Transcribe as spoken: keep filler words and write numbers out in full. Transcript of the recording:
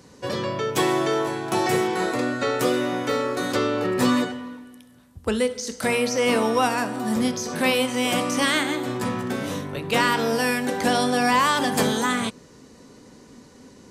Well, it's a crazy world and it's a crazy time. We gotta learn to color out of the line.